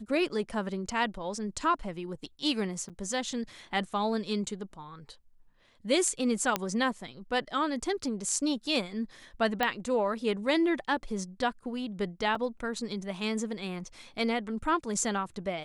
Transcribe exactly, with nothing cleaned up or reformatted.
greatly coveting tadpoles and top-heavy with the eagerness of possession, had fallen into the pond. This in itself was nothing, but on attempting to sneak in by the back door, he had rendered up his duckweed-bedabbled person into the hands of an ant, and had been promptly sent off to bed.